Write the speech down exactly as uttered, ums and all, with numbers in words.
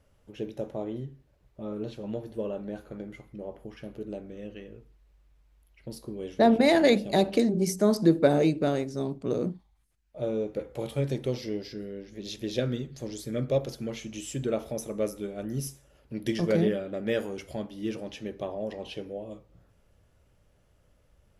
Donc j'habite à Paris. Euh, là, j'ai vraiment envie de voir la mer quand même, genre me rapprocher un peu de la mer et euh, je pense que ouais, je La vais, je vais mer faire est à Clermont. quelle distance de Paris, par exemple? Euh, bah, pour être honnête avec toi, je, je, je vais, j'y vais jamais. Enfin, je sais même pas parce que moi, je suis du sud de la France à la base de à Nice. Donc dès que je veux aller OK. à la mer, euh, je prends un billet, je rentre chez mes parents, je rentre chez moi.